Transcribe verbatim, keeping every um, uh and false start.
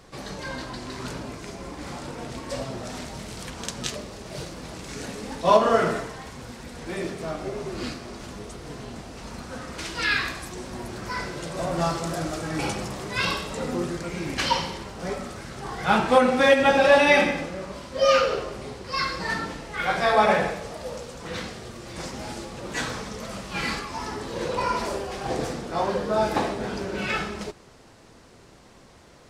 Order. Please come. Ang confirm na talalim. Kakawarin. Kawin ba?